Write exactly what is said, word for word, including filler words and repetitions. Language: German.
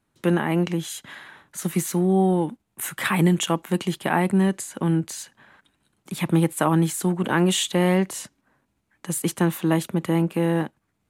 Ich bin eigentlich sowieso für keinen Job wirklich geeignet und ich habe mich jetzt auch nicht so gut angestellt, dass ich dann vielleicht mir denke,